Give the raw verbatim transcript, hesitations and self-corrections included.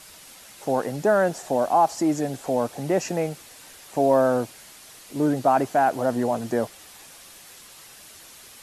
for endurance, for off-season, for conditioning, for losing body fat, whatever you want to do.